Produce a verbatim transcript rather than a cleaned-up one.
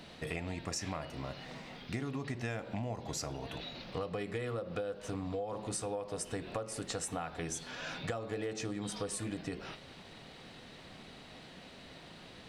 Einu į pasimatymą. Geriau duokite morkų salotų. Labai gaila, bet morkų salotos taip pat su česnakais. Gal galėčiau jums pasiūlyti